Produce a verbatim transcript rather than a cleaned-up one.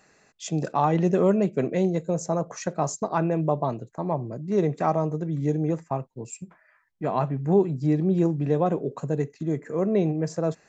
Şimdi ailede örnek veriyorum. En yakın sana kuşak aslında annen babandır, tamam mı? Diyelim ki aranda da bir yirmi yıl fark olsun. Ya abi bu yirmi yıl bile var ya o kadar etkiliyor ki. Örneğin mesela